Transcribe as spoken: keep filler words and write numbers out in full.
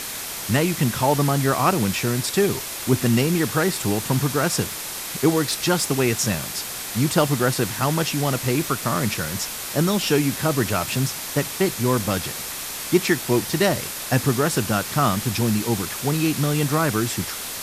Now you can call them on your auto insurance too with the Name Your Price tool from Progressive. It works just the way it sounds. You tell Progressive how much you want to pay for car insurance, and they'll show you coverage options that fit your budget. Get your quote today at Progressive dot com to join the over twenty-eight million drivers who